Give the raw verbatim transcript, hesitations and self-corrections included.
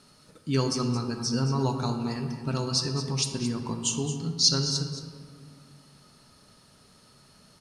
i els emmagatzema localment per a la seva posterior consulta sense